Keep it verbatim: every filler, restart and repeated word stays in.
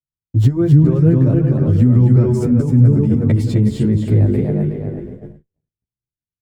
U S ꯗꯣꯂꯔꯒ ꯌꯨꯔꯣꯒ ꯁꯤꯟꯗꯣꯛꯅꯕꯒꯤ exchange rate ꯀꯌꯥ ꯂꯩ?